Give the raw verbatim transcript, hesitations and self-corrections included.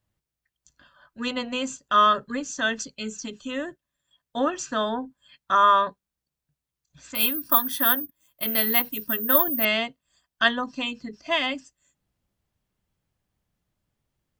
Within this uh, research institute, also uh, same function, and then let people know that allocate the text